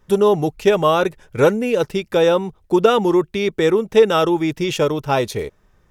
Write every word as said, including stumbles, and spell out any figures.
નો મુખ્ય માર્ગ રન્ની અથિક્કયમ કુદામુરુટ્ટી પેરુંથેનારુવીથી શરૂ થાય છે.